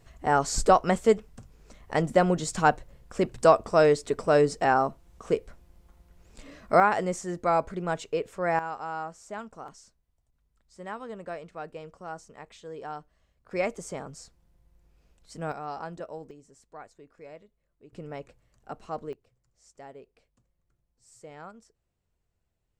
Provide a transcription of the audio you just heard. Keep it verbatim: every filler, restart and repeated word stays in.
our stop method, and then we'll just type clip.close to close our clip. Alright, and this is uh, pretty much it for our uh, sound class. So now we're going to go into our game class and actually uh, create the sounds. So now, uh, under all these the sprites we created, we can make a public static sound